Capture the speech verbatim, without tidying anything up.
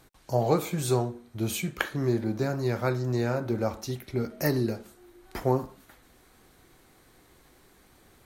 En refusant de supprimer le dernier alinéa de l'article L.